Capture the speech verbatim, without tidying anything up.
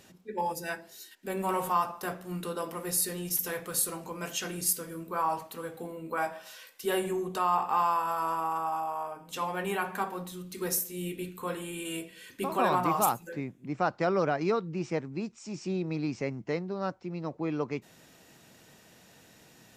queste cose vengono fatte appunto da un professionista che può essere un commercialista o chiunque altro che comunque ti aiuta a, diciamo, venire a capo di tutti questi piccoli, No, piccole no, matasse. difatti, difatti, allora io di servizi simili, sentendo un attimino quello che